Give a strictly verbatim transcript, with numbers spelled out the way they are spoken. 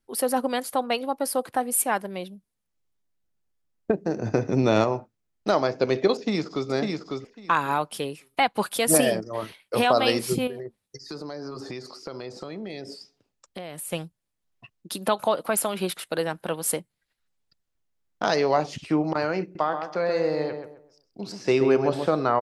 os seus argumentos estão bem de uma pessoa que tá viciada mesmo. Não. Não, mas também tem os riscos, né? Ah, ok. É, porque É, assim, não, eu falei dos realmente. benefícios, mas os riscos também são imensos. É, sim. Que- Então, qual- quais são os riscos, por exemplo, pra você? Ah, eu acho que o maior impacto é, não sei, o emocional.